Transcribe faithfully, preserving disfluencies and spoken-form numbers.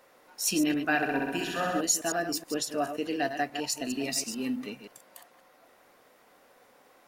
Sin embargo, Pirro no estaba dispuesto a hacer el ataque hasta el día siguiente.